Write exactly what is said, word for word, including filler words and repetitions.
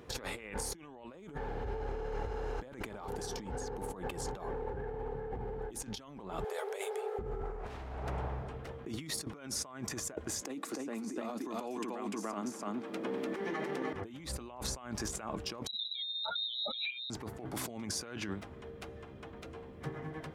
ahead sooner or later. Better get off the streets before it gets dark. It's a jungle out there, baby. They used to burn scientists at the stake for saying the earth revolved around the sun. They used to laugh scientists out of jobs before performing surgery.